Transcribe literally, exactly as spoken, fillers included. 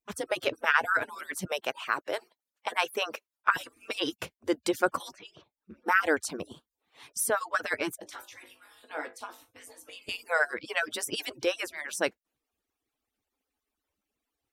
to make it matter in order to make it happen. And I think I make the difficulty matter to me. So whether it's a tough training run or a tough business meeting or, you know, just even days where you're just like,